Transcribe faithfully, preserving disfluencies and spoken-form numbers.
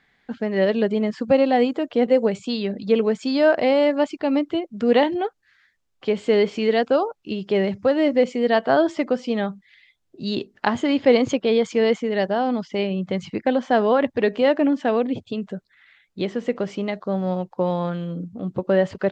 Los vendedores lo tienen súper heladito, que es de huesillo. Y el huesillo es básicamente durazno que se deshidrató y que después de deshidratado se cocinó. Y hace diferencia que haya sido deshidratado, no sé, intensifica los sabores, pero queda con un sabor distinto. Y eso se cocina como con un poco de azúcar